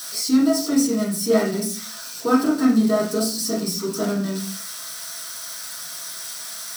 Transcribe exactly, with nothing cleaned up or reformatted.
elecciones presidenciales, cuatro candidatos se disputaron el